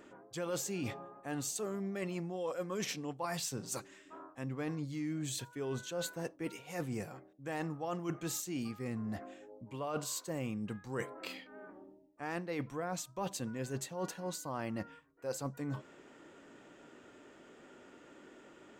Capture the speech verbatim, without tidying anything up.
jealousy, and so many more emotional vices, and when used feels just that bit heavier than one would perceive in blood-stained brick. And a brass button is a telltale sign that something